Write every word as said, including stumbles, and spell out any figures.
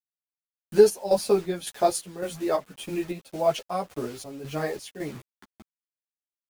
This also gives customers the opportunity to watch operas on the giant screen.